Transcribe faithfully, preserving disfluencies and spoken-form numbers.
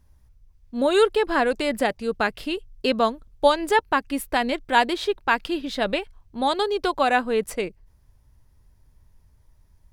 ময়ূরকে ভারতের জাতীয় পাখি এবং পঞ্জাব, পাকিস্তানের প্রাদেশিক পাখি হিসাবে মনোনীত করা হয়েছে।